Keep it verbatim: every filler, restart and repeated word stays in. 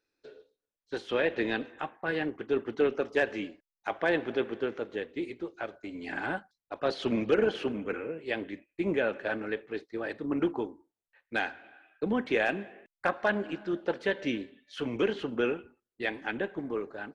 sesuai dengan apa yang betul-betul terjadi. Apa yang betul-betul terjadi itu artinya apa sumber-sumber yang ditinggalkan oleh peristiwa itu mendukung. Nah, kemudian kapan itu terjadi? Sumber-sumber yang Anda kumpulkan